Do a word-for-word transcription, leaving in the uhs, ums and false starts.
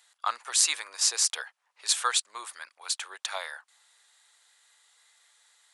Unperceiving the sister, his first movement was to retire.